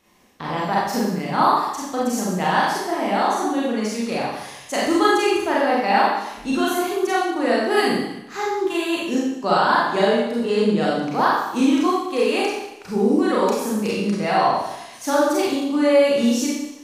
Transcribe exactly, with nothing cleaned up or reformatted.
알아봐. 좋네요. 첫 번째 정답 축하해요. 선물 보내줄게요. 자, 두 번째 힌트 바로 갈까요? 이곳의 행정구역은 한 개의 읍과 열두 개의 면과 일곱 개의 동으로 구성되어 있는데요. 전체 인구의 이십